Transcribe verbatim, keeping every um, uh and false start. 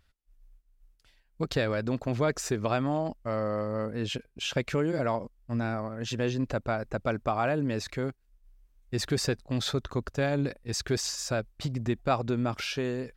Ok, ouais, donc on voit que c'est vraiment... Euh, et je, je serais curieux, alors on a, j'imagine que tu n'as pas, t'as pas le parallèle, mais est-ce que, est-ce que cette conso de cocktail, est-ce que ça pique des parts de marché